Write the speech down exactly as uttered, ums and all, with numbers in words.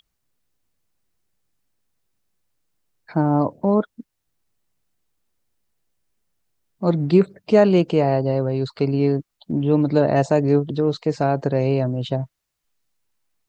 हाँ। और और गिफ्ट क्या लेके आया जाए भाई उसके लिए, जो मतलब ऐसा गिफ्ट जो उसके साथ रहे हमेशा।